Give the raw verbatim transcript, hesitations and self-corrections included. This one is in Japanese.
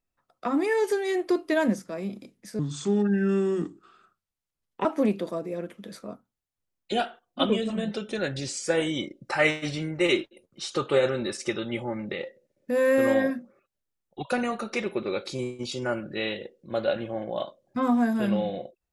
アミューズメントって何ですか？い、すそういう、アプリとかでやるってことですか？いや、アミューズよくわかんない。メントっていうのは実際対人で人とやるんですけど、日本で。へその、え。お金をかけることが禁止なんで、まだ日本は。あ、はいはいはい。その、